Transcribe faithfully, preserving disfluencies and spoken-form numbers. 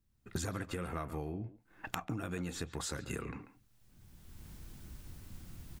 Zavrtěl hlavou a unaveně se posadil.